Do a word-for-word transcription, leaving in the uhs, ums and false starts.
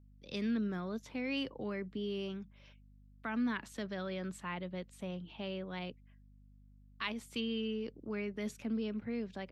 in the military or being from that civilian side of it, saying, hey, like, I see where this can be improved. Like,